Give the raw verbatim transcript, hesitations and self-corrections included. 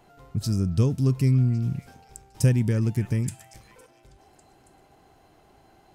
which is a dope looking teddy bear looking thing.